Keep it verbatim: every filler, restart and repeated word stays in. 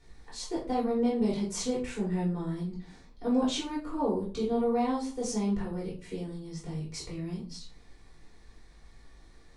So that they remembered had slipped from her mind, and what she recalled did not arouse the same poetic feeling as they experienced.